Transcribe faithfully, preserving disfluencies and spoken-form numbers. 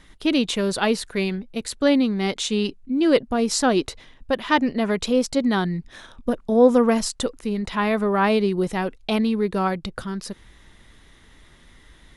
Kitty chose ice cream, explaining that she knew it by sight, but hadn't never tasted none, but all the rest took the entire variety without any regard to consequence.